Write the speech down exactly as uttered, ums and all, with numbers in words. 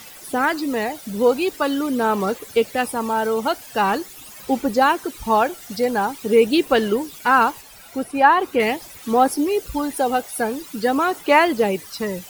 साँझमे भोगी पल्लू नामक एकटा समारोहक काल उपजाक फड़ जेना रेगी पल्लू आ कुसियारकेँ मौसमी फूलसभक सङ्ग जमा कयल जाइत छै।